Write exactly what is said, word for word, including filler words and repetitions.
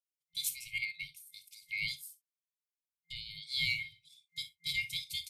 This is really fifty-eight. Yeah, yeah, yeah,